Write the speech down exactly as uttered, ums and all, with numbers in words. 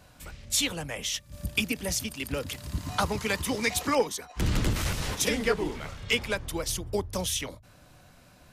Tire la mèche et déplace vite les blocs avant que la tour n'explose. Jenga Boom, éclate-toi sous haute tension.